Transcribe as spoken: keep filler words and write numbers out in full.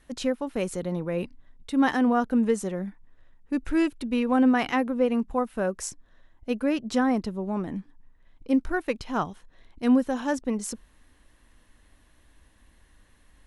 a cheerful face at any rate, to my unwelcome visitor, who proved to be one of my aggravating poor folks, a great giant of a woman, in perfect health, and with a husband to support.